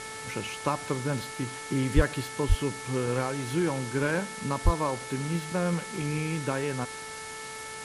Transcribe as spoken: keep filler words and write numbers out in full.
przez sztab prezydencki i w jaki sposób realizują grę, napawa optymizmem i daje na